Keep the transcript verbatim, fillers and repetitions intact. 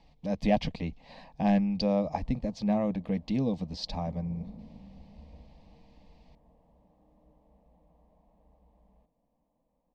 uh, theatrically, and uh, I think that's narrowed a great deal over this time. And